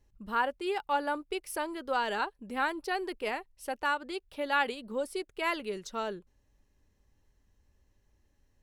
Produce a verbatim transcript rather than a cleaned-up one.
भारतीय ओलम्पिक सङ्घ द्वारा ध्यानचन्दकेँ शताब्दीक खेलाड़ी घोषित कयल गेल छल।